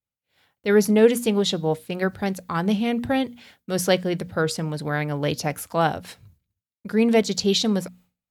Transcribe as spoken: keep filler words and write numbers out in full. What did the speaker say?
There was no distinguishable fingerprints on the handprint. Most likely the person was wearing a latex glove. Green vegetation was